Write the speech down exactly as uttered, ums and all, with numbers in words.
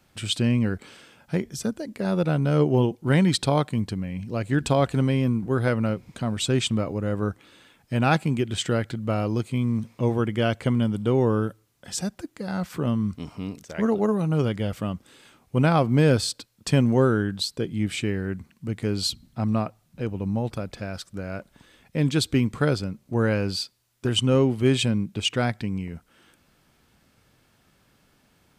interesting, or, hey, is that that guy that I know? Well, Randy's talking to me. Like you're talking to me and we're having a conversation about whatever, and I can get distracted by looking over at a guy coming in the door. Is that the guy from mm-hmm, exactly. where, where do I know that guy from? Well, now I've missed ten words that you've shared because I'm not able to multitask that and just being present, whereas there's no vision distracting you.